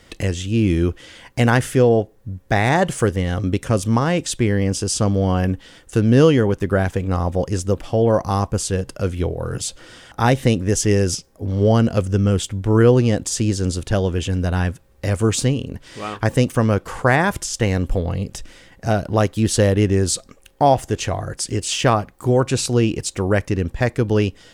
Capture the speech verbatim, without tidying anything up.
as you, and I feel bad for them because my experience as someone familiar with the graphic novel is the polar opposite of yours. I think this is one of the most brilliant seasons of television that I've ever seen. Wow. I think from a craft standpoint, uh, like you said, it is off the charts. It's shot gorgeously. It's directed impeccably.